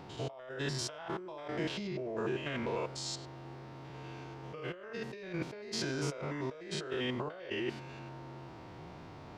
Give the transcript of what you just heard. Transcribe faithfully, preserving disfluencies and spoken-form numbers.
are exactly like a keyboard in books. The very thin faces that we laser engrave